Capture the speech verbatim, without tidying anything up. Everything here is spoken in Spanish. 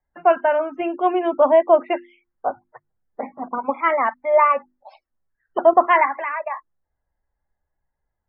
Faltaron cinco minutos de cocción. Vamos a la playa. Vamos a la playa.